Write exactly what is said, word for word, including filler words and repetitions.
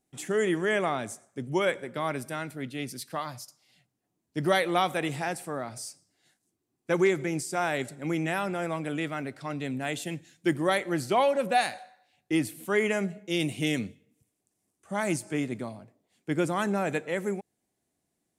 You truly realize the work that God has done through Jesus Christ, the great love that he has for us, that we have been saved and we now no longer live under condemnation. The great result of that is freedom in him. Praise be to God, because I know that everyone